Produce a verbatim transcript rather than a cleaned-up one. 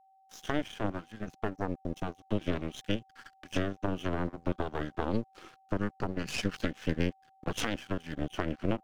Z częścią rodziny spędzam ten czas w Dudzińskiej, gdzie zdążyłam wybudować dom, który pomieścił w tej chwili no, część rodziny, część wnuków,